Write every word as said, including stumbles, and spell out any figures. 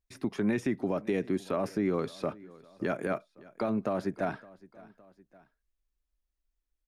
Kristuksen esikuva tietyissä asioissa ja, ja kantaa sitä